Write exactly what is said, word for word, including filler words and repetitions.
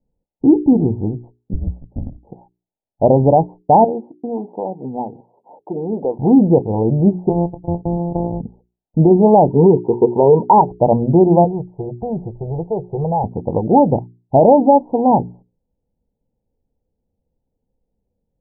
и пережить десятилетия. Разрастаясь и усложняясь, книга выдержала десятилетия. Дожила вместе со своим автором до революции тысяча девятьсот семнадцатого года, разошлась.